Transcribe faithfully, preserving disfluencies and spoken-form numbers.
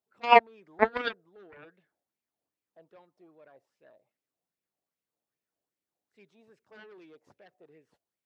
call me Lord, Lord, and don't do what I say. See, Jesus clearly expected his